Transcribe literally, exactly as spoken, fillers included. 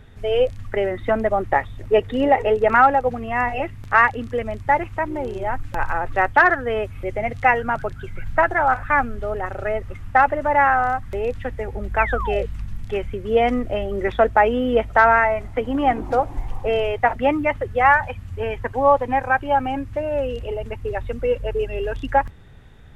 de prevención de contagio. Y aquí la, el llamado a la comunidad es a implementar estas medidas, a, a tratar de, de tener calma, porque se está trabajando, la red está preparada. De hecho, este es un caso que, que si bien eh, ingresó al país y estaba en seguimiento, eh, también ya, ya eh, se pudo tener rápidamente en la investigación epidemiológica